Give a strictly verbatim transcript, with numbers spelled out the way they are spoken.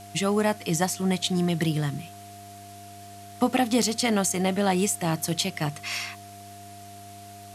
žourat i za slunečními brýlemi. Popravdě řečeno si nebyla jistá, co čekat,